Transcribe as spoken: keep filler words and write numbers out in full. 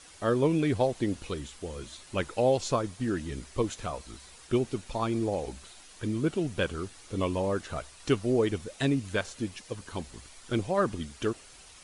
Our lonely halting place was, like all Siberian post houses, built of pine logs, and little better than a large hut, devoid of any vestige of comfort, and horribly dirty.